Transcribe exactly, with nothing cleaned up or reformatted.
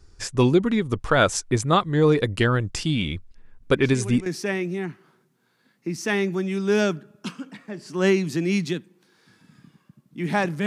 The liberty of the press is not merely a guarantee, but it is the... What he's saying here? He's saying when you lived as slaves in Egypt, you had very